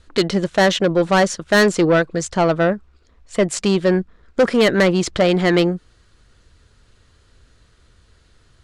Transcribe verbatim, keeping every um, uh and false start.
to the fashionable vice of fancy work, Miss Tulliver," said Stephen, looking at Maggie's plain hemming.